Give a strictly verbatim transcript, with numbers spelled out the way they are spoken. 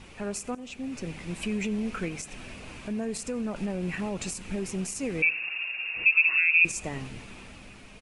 Her astonishment and confusion increased, and though still not knowing how to suppose him serious, he stand.